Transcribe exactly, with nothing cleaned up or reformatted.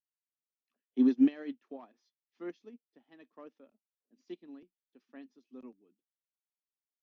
He was married twice, firstly to Hannah Crowther and secondly to Frances Littlewood.